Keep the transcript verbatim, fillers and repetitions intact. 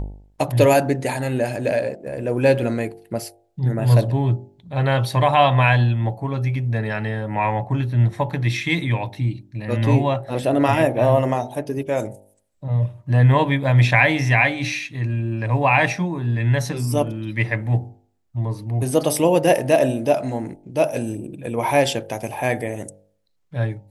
اكتر واحد بيدي حنان لأه- لأ- لاولاده لما يكبر مثلا، لما يخلف. مظبوط. انا بصراحة مع المقولة دي جدا، يعني مع مقولة ان فاقد الشيء يعطيه، لان لطيف، هو علشان انا معاك، اه انا بيبقى مع الحته دي فعلا. اه لان هو بيبقى مش عايز يعيش اللي هو عاشه للناس بالظبط. اللي بيحبوه. بالظبط، مظبوط. اصل هو ده ده ال- ده م- ده ال- الوحاشه بتاعت الحاجه يعني. ايوه.